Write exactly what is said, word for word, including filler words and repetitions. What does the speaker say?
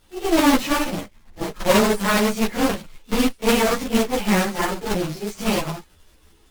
He didn't want to try it, but pull as hard as he could, he failed to get the hairs out of Luigi's tail.